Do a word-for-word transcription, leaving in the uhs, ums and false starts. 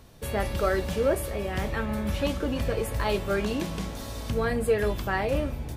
Is that gorgeous? Ayan. Ang shade ko dito is Ivory one oh five.